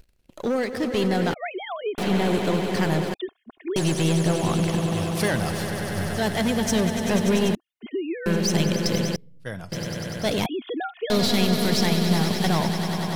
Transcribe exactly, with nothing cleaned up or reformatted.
Or it could be no, not. You know that they'll kind of leave you be and go on. Fair enough. So I, I think that's a, a really saying it too. Fair enough. But yeah, you should not feel ashamed for saying no at all.